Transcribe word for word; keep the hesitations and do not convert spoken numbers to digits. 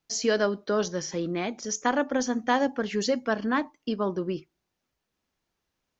L'Associació d'Autors de Sainets està representada per Josep Bernat i Baldoví.